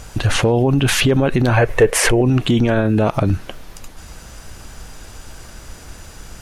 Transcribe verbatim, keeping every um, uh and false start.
in der Vorrunde viermal innerhalb der Zonen gegeneinander an.